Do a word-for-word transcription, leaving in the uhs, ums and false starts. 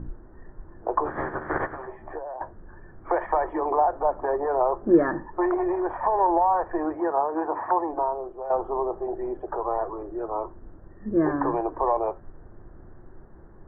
Of course, he was a fresh-faced, uh, fresh-faced young lad back then, you know. Yeah. But he, he was full of life. He, you know, he was a funny man as well. Some of the things he used to come out with, you know. Yeah. He'd come in and put on a